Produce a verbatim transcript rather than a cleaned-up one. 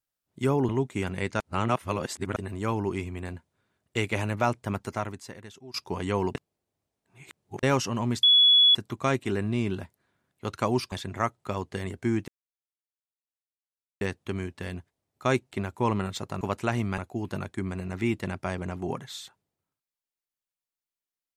Joululukijan ei tarvitse olla estivainen jouluihminen, eikä hänen välttämättä tarvitse edes uskoa joulupukkiin. Teos on omistettu kaikille niille, jotka uskovat sen rakkauteen ja pyyteettömyyteen, kaikkina kolmensataa ovat lähimmänä kuutenakymmenenä viitenä päivänä vuodessa.